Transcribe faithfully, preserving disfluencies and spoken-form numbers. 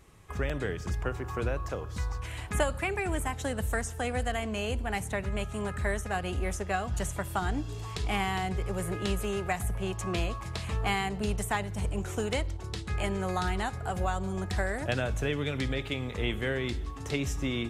Cranberries is perfect for that toast. So cranberry was actually the first flavor that I made when I started making liqueurs about eight years ago, just for fun. And it was an easy recipe to make. And we decided to include it in the lineup of Wild Moon Liqueur. And uh, today we're going to be making a very tasty